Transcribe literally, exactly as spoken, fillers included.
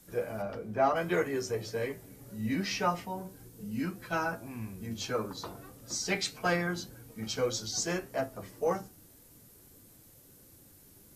uh, down and dirty, as they say. You shuffled, you cut, mm. you chose six players, you chose to sit at the fourth